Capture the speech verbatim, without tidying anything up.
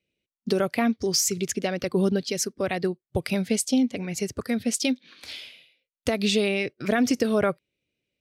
do roka, plus si vždycky dáme takú hodnotiacu poradu po Campfeste, tak mesiac po Campfeste. Takže v rámci toho roka